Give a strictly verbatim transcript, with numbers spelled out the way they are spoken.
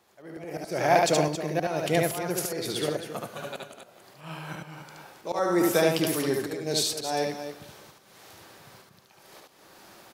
Everybody has their hats on, looking down. I can't find their faces, right? Lord, we thank you for your goodness tonight.